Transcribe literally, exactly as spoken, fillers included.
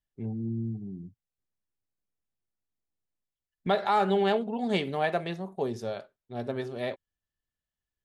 Hum. Mas, ah, não é um Gloomhaven, não é da mesma coisa. Não é da mesma. É...